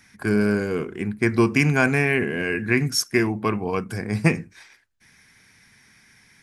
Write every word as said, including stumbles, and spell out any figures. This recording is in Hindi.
क- इनके दो तीन गाने ड्रिंक्स के ऊपर बहुत हैं।